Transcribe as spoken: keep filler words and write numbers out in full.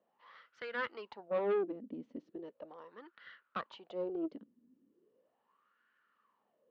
So you don't need to worry about the assessment at the moment, but you do need to